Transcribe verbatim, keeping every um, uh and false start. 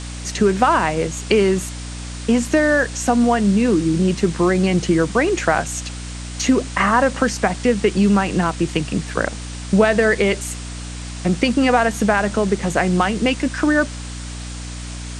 to advise is, is there someone new you need to bring into your brain trust to add a perspective that you might not be thinking through? Whether it's, I'm thinking about a sabbatical because I might make a career